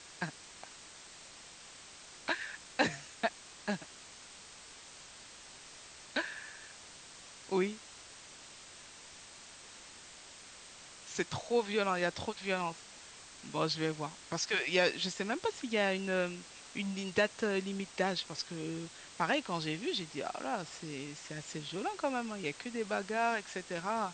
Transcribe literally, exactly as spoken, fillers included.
Oui, c'est trop violent, il y a trop de violence. Bon, je vais voir. Parce que il y a, je sais même pas s'il y a une, euh, une, une date euh, limite d'âge. Parce que, pareil, quand j'ai vu, j'ai dit, ah là, c'est, c'est assez violent quand même, hein. Il y a que des bagarres, et cetera.